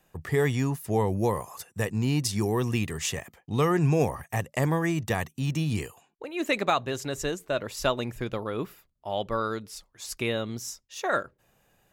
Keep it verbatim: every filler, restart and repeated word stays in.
Prepare you for a world that needs your leadership. Learn more at emory dot e d u. When you think about businesses that are selling through the roof, Allbirds or Skims, sure,